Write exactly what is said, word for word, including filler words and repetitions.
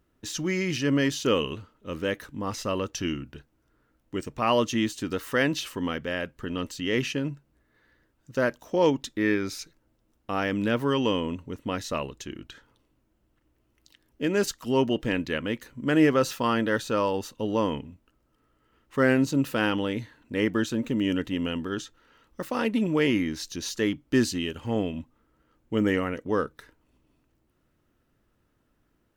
Suis jamais seul avec ma solitude. With apologies to the French for my bad pronunciation, that quote is, I am never alone with my solitude. In this global pandemic, many of us find ourselves alone. Friends and family, neighbors and community members are finding ways to stay busy at home when they aren't at work.